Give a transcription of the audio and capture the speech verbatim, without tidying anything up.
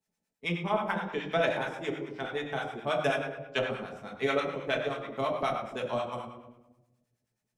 اینها پنج کشور اصلی فروشنده تسلیحات در جهان هستند: ایالات متحده آمریکا، فرانسه، آلمان،